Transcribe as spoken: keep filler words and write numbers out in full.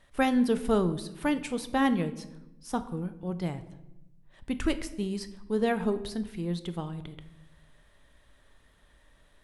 Friends or foes, French or Spaniards, succour or death. Betwixt these were their hopes and fears divided.